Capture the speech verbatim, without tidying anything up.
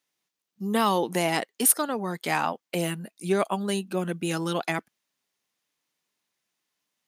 know that it's gonna work out and you're only gonna be a little ap